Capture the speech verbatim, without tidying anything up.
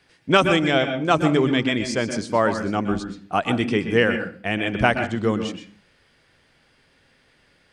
Nothing, uh, nothing that would make any sense as far as the numbers uh, indicate there. And, and the Packers do go and